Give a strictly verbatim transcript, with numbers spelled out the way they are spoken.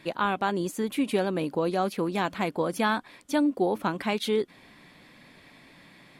阿尔巴尼斯拒绝了美国要求亚太国家将国防开支